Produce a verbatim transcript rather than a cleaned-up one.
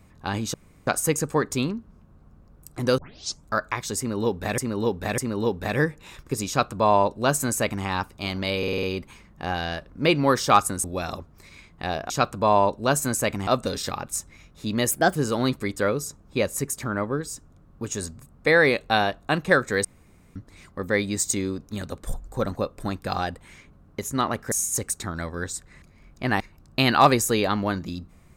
Uh, he shot six of fourteen. And those are actually seeming a little better, seeming a little better, seeming a little better because he shot the ball less than the second half and made uh, made more shots as well. Uh, shot the ball less than the second half of those shots. He missed that's his only free throws. He had six turnovers, which was very uh, uncharacteristic. We're very used to, you know, the quote unquote point god. It's not like six turnovers, and I and obviously I'm one of the